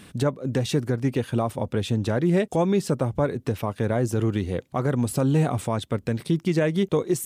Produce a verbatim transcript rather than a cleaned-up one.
जब दहशतगर्दी के खिलाफ ऑपरेशन जारी है, कौमी सतह पर इत्तेफाक राय जरूरी है। अगर मुसल्लह अफवाज पर तनकीद की जाएगी तो इस